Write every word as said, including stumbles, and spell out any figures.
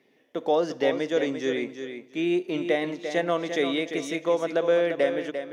to cause damage और injury, की intention होनी चाहिए किसी को मतलब डैमेज